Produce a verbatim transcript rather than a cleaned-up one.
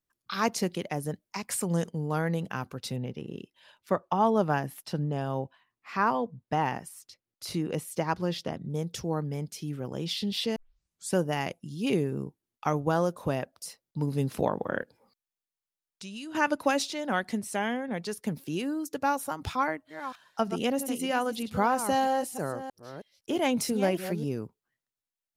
I took it as an excellent learning opportunity for all of us to know how best to establish that mentor-mentee relationship so that you are well equipped moving forward. Do you have a question or concern or just confused about some part of the anesthesiology process? Or it ain't too late for you.